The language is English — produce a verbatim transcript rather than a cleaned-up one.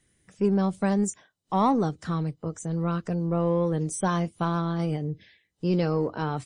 female friends all love comic books and rock and roll and sci-fi and, you know, uh,